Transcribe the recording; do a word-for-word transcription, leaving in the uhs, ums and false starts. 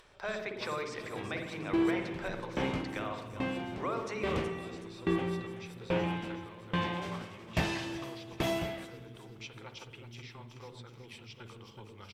Perfect choice if you're making a red purple themed garden. Royalty or... przekracza pięćdziesiąt procent miesięcznego dochodu na